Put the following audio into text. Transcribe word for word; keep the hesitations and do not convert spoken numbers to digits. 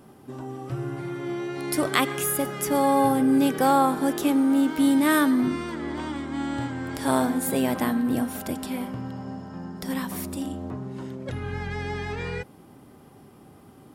تو عکس تو نگاهو که میبینم تازه یادم میافته که تو رفتی.